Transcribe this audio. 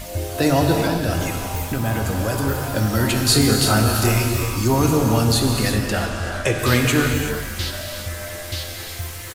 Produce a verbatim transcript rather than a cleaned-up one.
They all depend on you. No matter the weather, emergency, or time of day, you're the ones who get it done. At Grainger,